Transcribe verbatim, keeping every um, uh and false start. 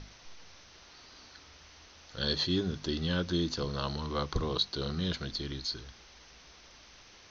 афина ты не ответила на мой вопрос ты умеешь материться